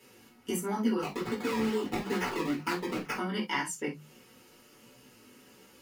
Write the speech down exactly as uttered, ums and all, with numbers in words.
Gismondi was particularly interested in the comedic aspect